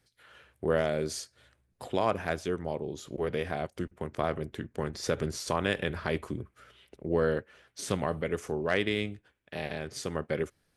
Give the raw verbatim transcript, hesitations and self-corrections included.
Whereas Claude has their models where they have three point five and three point seven Sonnet and Haiku, where some are better for writing and some are better